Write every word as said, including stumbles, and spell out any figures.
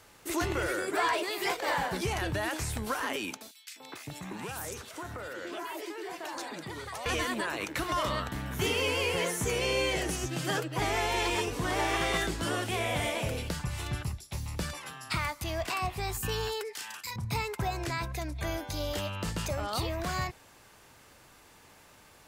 Flipper! Right flipper! Yeah, that's right! Right flipper! Day and night, come on! This is the Penguin Boogie! Have you ever seen a penguin that can boogie? Don't oh? you want